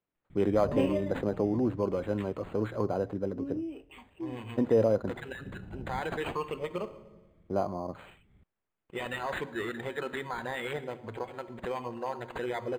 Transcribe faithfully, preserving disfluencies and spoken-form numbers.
ويرجعوا تاني، بس ما يطولوش برضه عشان ما يتأثروش قوي بعادات البلد وكده. مم. انت ايه رأيك انت؟ انت عارف ايه شروط الهجرة؟ لا ما اعرفش. يعني اقصد الهجرة دي معناها ايه؟ انك بتروح انك بتبقى ممنوع انك ترجع بلد